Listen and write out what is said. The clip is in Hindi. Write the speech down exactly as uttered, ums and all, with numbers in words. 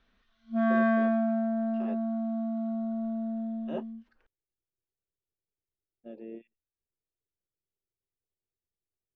शायद। हाँ? अरे